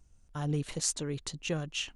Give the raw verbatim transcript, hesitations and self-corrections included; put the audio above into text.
I leave history to judge.